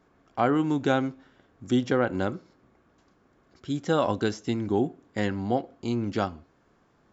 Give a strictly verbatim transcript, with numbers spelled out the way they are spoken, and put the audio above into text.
Arumugam Vijiaratnam Peter Augustine Goh and Mok Ying Jang